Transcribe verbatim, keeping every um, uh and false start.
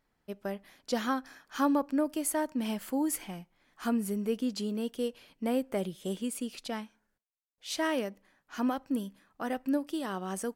पर जहाँ हम अपनों के साथ महफूज हैं, हम जिंदगी जीने के नए तरीके ही सीख जाएं। शायद हम अपनी और अपनों की आवाज़ों